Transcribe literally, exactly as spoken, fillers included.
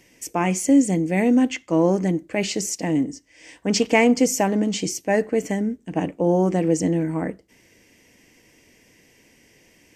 spices and very much gold and precious stones. When she came to Solomon, she spoke with him about all that was in her heart.